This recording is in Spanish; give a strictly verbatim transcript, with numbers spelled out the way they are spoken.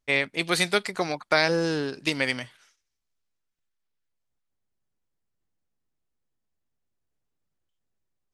Eh, y pues siento que como tal, dime, dime.